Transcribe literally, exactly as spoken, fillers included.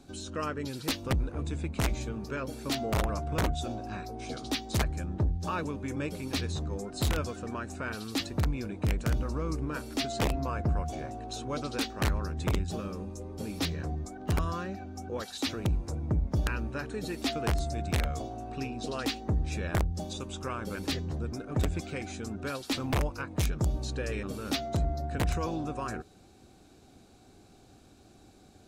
subscribing and hit the notification bell for more uploads and action. Second, I will be making a Discord server for my fans to communicate and a roadmap to see my projects, whether their priority is low, medium, high, or extreme. And that is it for this video. Please like, share, subscribe and hit the notification bell for more action. Stay alert. Control the virus.